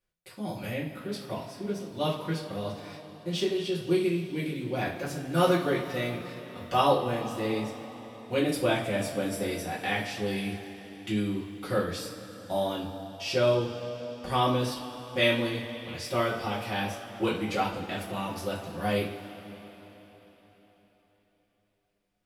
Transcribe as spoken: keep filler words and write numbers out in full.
Come on, man. Crisscross. Who doesn't love crisscross? And shit is just wiggity, wiggity whack. That's another great thing about Wednesdays. When it's Whack Ass Wednesdays, I actually do curse on show. Promised family, when I started the podcast, wouldn't be dropping F-bombs left and right.